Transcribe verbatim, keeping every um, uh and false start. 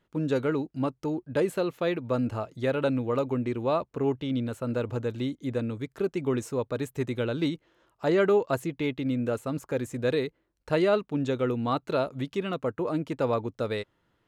ಪುಂಜಗಳು ಮತ್ತು ಡೈಸಲ್ಫೈಡ್ ಬಂಧ ಎರಡನ್ನು ಒಳಗೊಂಡಿರುವ ಪ್ರೋಟೀನಿನ ಸಂದರ್ಭದಲ್ಲಿ ಇದನ್ನು ವಿಕೃತಿಗೊಳಿಸುವ ಪರಿಸ್ಥಿತಿಗಳಲ್ಲಿ ಅಯಡೊಅಸಿಟೇಟಿನಿಂದ ಸಂಸ್ಕರಿಸಿದರೆ ಥಯಾಲ್ ಪುಂಜಗಳು ಮಾತ್ರ ವಿಕಿರಣಪಟು ಅಂಕಿತವಾಗುತ್ತವೆ.